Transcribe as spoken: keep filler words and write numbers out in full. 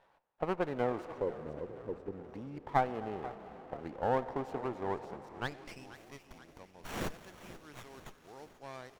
Everybody knows Club Med has been the pioneer of the all-inclusive resort since nineteen fifty, with almost seventy resorts worldwide